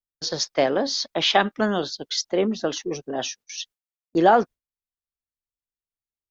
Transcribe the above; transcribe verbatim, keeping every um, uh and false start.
Les esteles eixamplen els extrems dels seus braços i l'altre